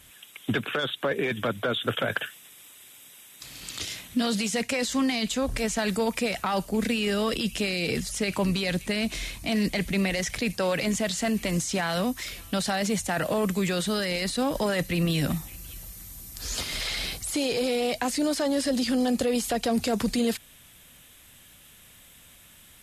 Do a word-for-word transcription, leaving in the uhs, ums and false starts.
depressed by it, but that's the fact. Nos dice que es un hecho, que es algo que ha ocurrido y que se convierte en el primer escritor en ser sentenciado. No sabe si estar orgulloso de eso o deprimido. Sí, eh, hace unos años él dijo en una entrevista que aunque a Putin le